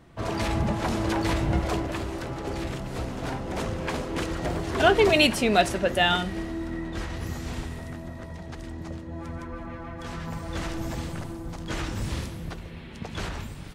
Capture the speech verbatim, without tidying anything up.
I don't think we need too much to put down.